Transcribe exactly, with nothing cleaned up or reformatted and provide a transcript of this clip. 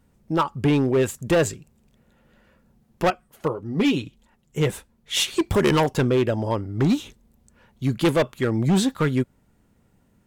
not being with Desi. But for me, if she put an ultimatum on me, you give up your music or you